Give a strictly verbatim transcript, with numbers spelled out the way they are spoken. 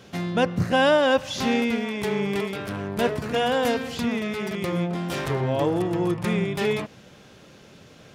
ما تخافش ما تخافش توعودي لي